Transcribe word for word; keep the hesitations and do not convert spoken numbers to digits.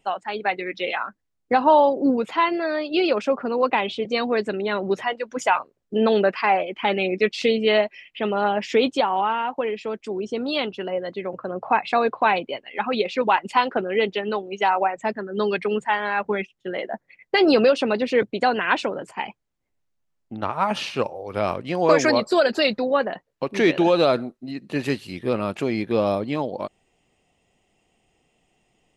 早餐一般就是这样。然后午餐呢，因为有时候可能我赶时间或者怎么样，午餐就不想弄得太太那个，就吃一些什么水饺啊，或者说煮一些面之类的，这种可能快稍微快一点的。然后也是晚餐可能认真弄一下，晚餐可能弄个中餐啊或者之类的。那你有没有什么就是比较拿手的菜？拿手的，因为或者说你做的最多的？我最多的你这这几个呢，做一个，因为我